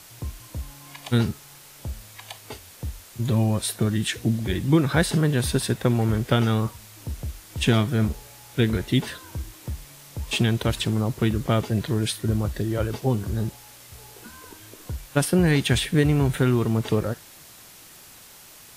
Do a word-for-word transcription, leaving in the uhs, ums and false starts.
în două storage upgrade. Bun, hai să mergem să setăm momentan ce avem pregătit și ne întoarcem înapoi după aia pentru restul de materiale. Bun, ne plasăm noi aici și venim în felul următor.